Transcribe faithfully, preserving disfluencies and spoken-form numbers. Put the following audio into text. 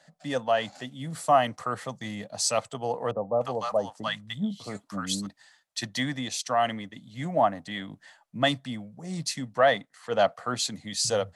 be a light that you find perfectly acceptable, or the level, the level of light, of light that, that you personally, personally need to do the astronomy that you want to do might be way too bright for that person who set up